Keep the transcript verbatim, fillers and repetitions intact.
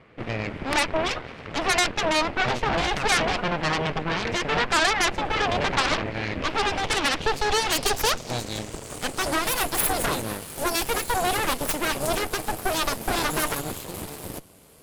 এখানে একটা main process রয়েছে, যে কোনো কালার ম্যাচিং করে নিতে পারেন। এখানে দেখে রাখি চুড়িয়ে রেখেছে, একটা ঘরে একটা এবং এখানে একটা মিরর রেখেছে। মিররটা একটু খুলে খুলে রাখা